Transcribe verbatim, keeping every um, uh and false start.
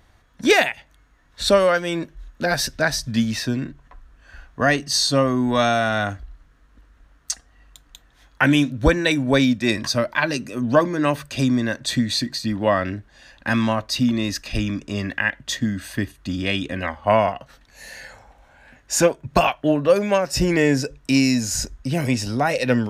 Yeah. So, I mean, that's that's decent, right? So, uh, I mean, when they weighed in, so Alec Romanov came in at two sixty-one and Martinez came in at two fifty-eight and a half. So, but although Martinez is, you know, he's lighter than